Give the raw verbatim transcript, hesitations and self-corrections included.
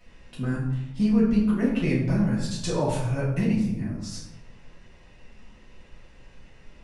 Man, he would be greatly embarrassed to offer her anything else.